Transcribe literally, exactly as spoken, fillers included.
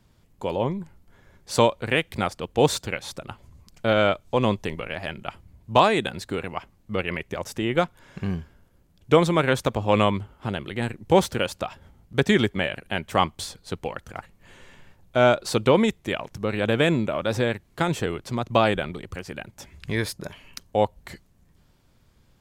kolong, så räknas då poströsterna. Uh, och någonting börjar hända. Bidens kurva börjar mitt i allt stiga. Mm. De som har röstat på honom har nämligen poströstat betydligt mer än Trumps supportrar. Uh, så då mitt i allt börjar det vända och det ser kanske ut som att Biden blir president. Just det. Och